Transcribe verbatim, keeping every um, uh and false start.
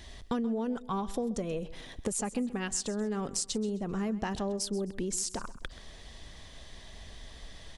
On one awful day, the second master announced to me that my battles would be stopped.